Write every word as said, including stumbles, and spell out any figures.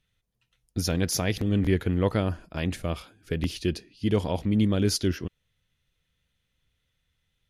Seine Zeichnungen wirken locker, einfach, verdichtet, jedoch auch minimalistisch und